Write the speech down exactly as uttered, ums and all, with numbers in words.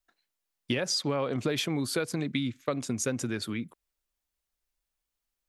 Yes, well, inflation will certainly be front and center this week.